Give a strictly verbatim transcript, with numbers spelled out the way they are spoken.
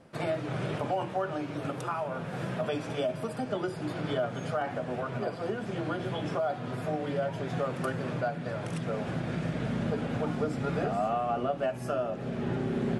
And but more importantly, is the power of H D X. Let's take a listen to the, uh, the track that we're working on. Yeah, so here's the original track before we actually start breaking it back down. So take a quick listen to this. Oh, I love that sub.